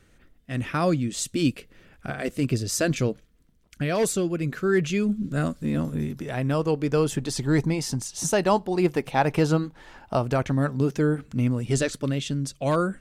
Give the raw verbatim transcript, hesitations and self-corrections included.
and how you speak, I think, is essential. I also would encourage you, well, you know, I know there'll be those who disagree with me, since since I don't believe the catechism of Doctor Martin Luther, namely his explanations, are